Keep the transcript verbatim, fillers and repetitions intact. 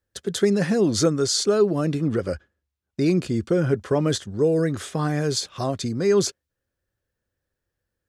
between the hills and the slow-winding river. The innkeeper had promised roaring fires, hearty meals,